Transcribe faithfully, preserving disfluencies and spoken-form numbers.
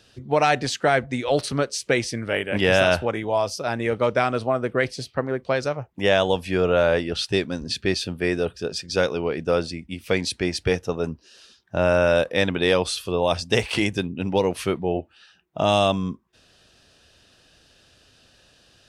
what I described the ultimate space invader. Yeah, that's what he was, and he'll go down as one of the greatest Premier League players ever. Yeah, I love your uh, your statement, the space invader, because that's exactly what he does. He, he finds space better than uh, anybody else for the last decade in, in world football. Um,